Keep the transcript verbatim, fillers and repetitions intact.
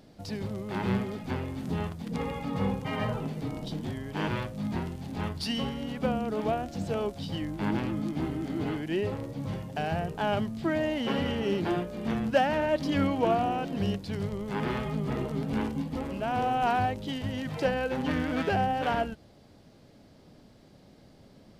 Do cutie, gee, but watch you so cutie, and I'm praying that you want me to. Now I keep telling you that I